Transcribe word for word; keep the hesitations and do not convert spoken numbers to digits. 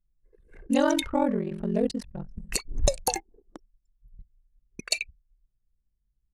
No embroidery for lotus blossoms.